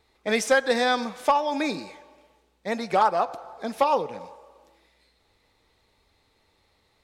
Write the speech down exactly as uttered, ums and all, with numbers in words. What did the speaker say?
And he said to him, "Follow me." And he got up and followed him.